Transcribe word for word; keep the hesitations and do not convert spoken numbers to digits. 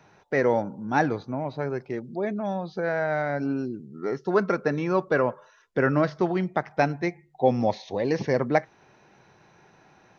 pero malos, ¿no? O sea, de que, bueno, o sea, el- estuvo entretenido, pero, pero no estuvo impactante como suele ser Black